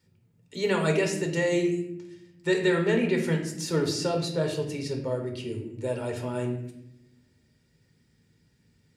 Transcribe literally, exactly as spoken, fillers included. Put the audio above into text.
You know, I guess the day, th- there are many different sort of subspecialties of barbecue that I find